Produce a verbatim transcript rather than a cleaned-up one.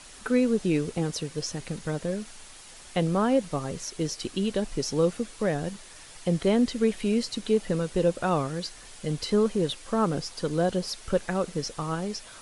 "Agree with you," answered the second brother, "and my advice is to eat up his loaf of bread, and then to refuse to give him a bit of ours until he has promised to let us put out his eyes